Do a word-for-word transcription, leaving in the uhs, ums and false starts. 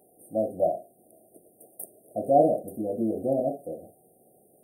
like that. I got up with the idea of going up there